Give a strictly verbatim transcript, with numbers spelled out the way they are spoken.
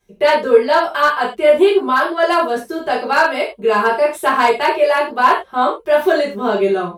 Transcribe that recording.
एकटा दुर्लभ आ अत्यधिक मांग वला वस्तु तकबामे ग्राहकक सहायता कयलाक बाद हम प्रफुल्लित भऽ गेलहुँ।